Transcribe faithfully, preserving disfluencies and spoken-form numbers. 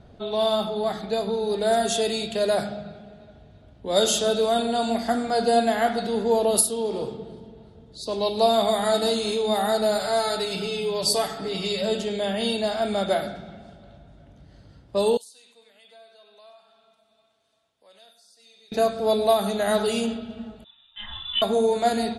الله وحده لا شريك له وأشهد أن محمدًا عبده ورسوله صلى الله عليه وعلى آله وصحبه أجمعين. أما بعد، فأوصيكم عباد الله ونفسي بتقوى الله العظيم. من